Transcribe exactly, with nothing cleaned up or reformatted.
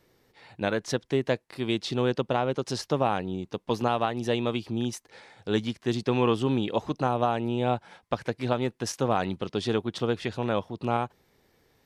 Na recepty, tak většinou je to právě to cestování, to poznávání zajímavých míst, lidí, kteří tomu rozumí, ochutnávání a pak taky hlavně testování, protože dokud člověk všechno neochutná,